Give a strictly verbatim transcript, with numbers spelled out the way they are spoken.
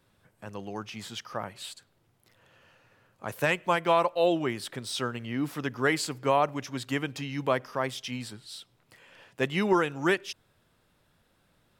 and the Lord Jesus Christ. I thank my God always concerning you for the grace of God which was given to you by Christ Jesus, that you were enriched